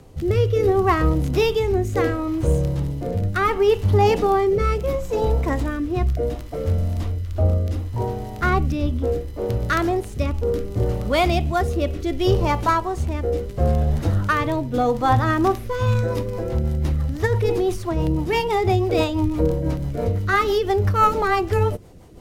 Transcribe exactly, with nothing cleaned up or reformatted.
Making the rounds, digging the sounds. I read Playboy magazine 'cause I'm hip. I dig, I'm in step. When it was hip to be hep, I was hep. I don't blow, but I'm a fan. Look at me swing, ring-a-ding-ding. I even call my girl